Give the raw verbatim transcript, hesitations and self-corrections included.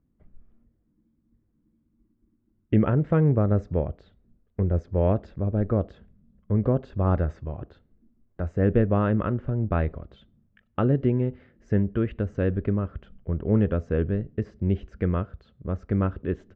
Im Anfang war das Wort, und das Wort war bei Gott, und Gott war das Wort. Dasselbe war im Anfang bei Gott. Alle Dinge sind durch dasselbe gemacht, und ohne dasselbe ist nichts gemacht, was gemacht ist.